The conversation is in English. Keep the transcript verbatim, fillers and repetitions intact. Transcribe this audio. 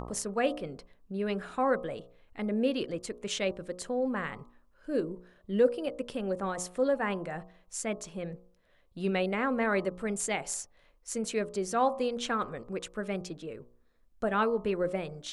was awakened, mewing horribly, and immediately took the shape of a tall man, who, looking at the king with eyes full of anger, said to him, "You may now marry the princess, since you have dissolved the enchantment which prevented you. But I will be revenged.